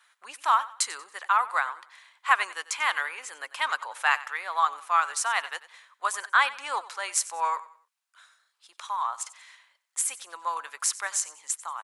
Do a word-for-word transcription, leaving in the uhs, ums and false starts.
We thought, too, that our ground, having the tanneries and the chemical factory along the farther side of it, was an ideal place for... He paused, seeking a mode of expressing his thought.